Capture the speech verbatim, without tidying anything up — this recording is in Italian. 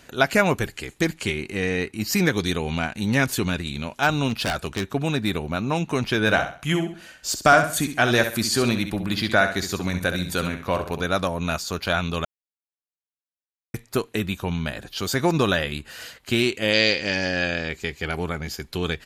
La chiamo perché? Perché eh, il sindaco di Roma, Ignazio Marino, ha annunciato che il Comune di Roma non concederà più spazi alle affissioni di pubblicità che strumentalizzano il corpo della donna associandola e di commercio. Secondo lei, che, è, eh, che, che lavora nel settore